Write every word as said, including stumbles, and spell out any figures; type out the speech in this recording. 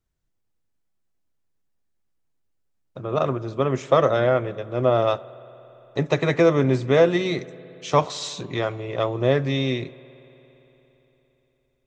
انا لا، انا بالنسبه لي مش فارقه يعني، لان انا انت كده كده بالنسبه لي شخص يعني او نادي